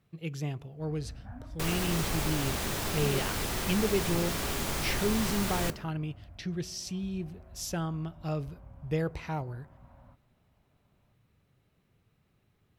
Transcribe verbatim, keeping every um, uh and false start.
example, or was planning to be a yeah. individual chosen by autonomy to receive some of their power,